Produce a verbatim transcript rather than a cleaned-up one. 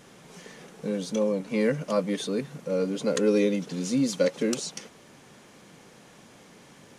There's no one here, obviously. Uh, there's not really any disease vectors.